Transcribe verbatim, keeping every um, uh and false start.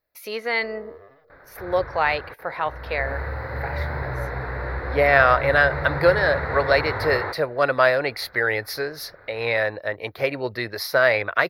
seasons look like for healthcare professionals? Yeah, and I, I'm going to relate it to, to one of my own experiences, and, and, and Katie will do the same. I